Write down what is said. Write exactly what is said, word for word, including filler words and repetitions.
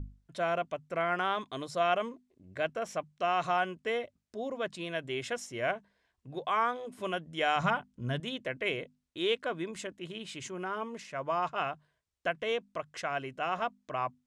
समाचारपत्राणाम् अनुसारं गतसप्ताहान्ते पूर्वचीनदेशस्य गुआङ्गफुनद्याः नदीतटे एकविंशतिः शिशूनां शवाः तटे प्रक्षालिताः प्राप्ताः।